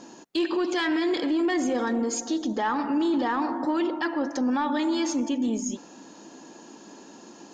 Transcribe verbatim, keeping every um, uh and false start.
Ikutamen d Imaziɣen n Skikda, Mila, Qul akked temnaḍin i asent-id-yezzi.